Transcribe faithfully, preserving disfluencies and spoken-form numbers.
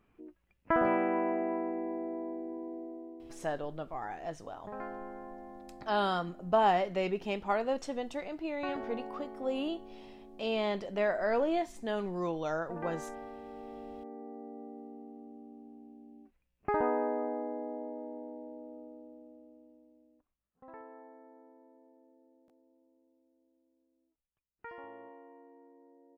settled Navarra as well. Um, but they became part of the Tevinter Imperium pretty quickly, and their earliest known ruler was